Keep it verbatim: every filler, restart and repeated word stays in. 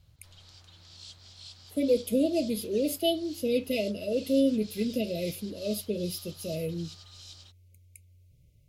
Von Oktober bis Ostern sollte ein Auto mit Winterreifen ausgerüstet sein.